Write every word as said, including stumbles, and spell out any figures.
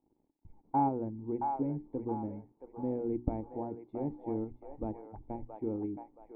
Alan restrains the woman, merely by quiet gesture, but effectually.